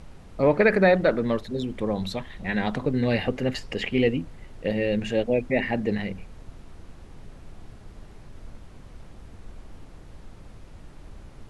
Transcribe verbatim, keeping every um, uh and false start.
هو كده كده هيبدأ بمارتينيز وترام، صح؟ يعني اعتقد ان هو هيحط نفس التشكيلة دي. آه، مش هيغير فيها حد نهائي.